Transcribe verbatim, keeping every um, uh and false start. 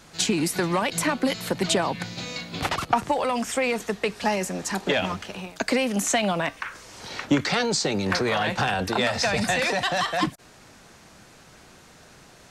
Choose the right tablet for the job. I've brought along three of the big players in the tablet yeah. market here. I could even sing on it. You can sing into oh, the right. iPad, I'm yes. I'm not going to.